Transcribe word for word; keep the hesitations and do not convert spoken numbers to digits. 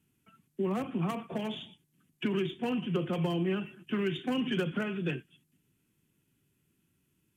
will have to have cause to respond to Doctor Bawumia, to respond to the president.